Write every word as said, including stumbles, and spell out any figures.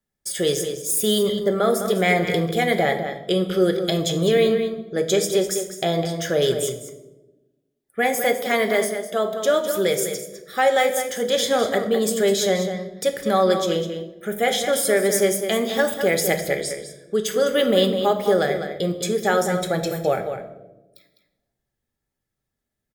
industries seeing the most demand in Canada include engineering, logistics, and trades. Randstad Canada's top jobs list highlights traditional administration, technology, professional services, and healthcare sectors, which will remain popular in two thousand twenty-four.